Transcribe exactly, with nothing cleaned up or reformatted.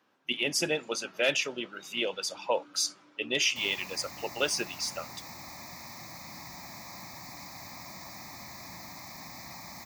The incident was eventually revealed as a hoax, initiated as a publicity stunt.